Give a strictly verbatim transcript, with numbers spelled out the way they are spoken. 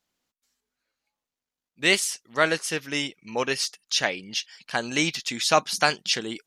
This relatively modest change can lead to substantially